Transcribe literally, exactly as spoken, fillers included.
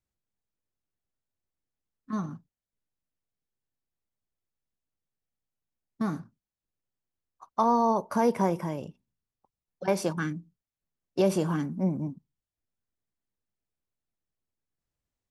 嗯嗯，哦，可以可以可以，我也喜欢，也喜欢，嗯嗯。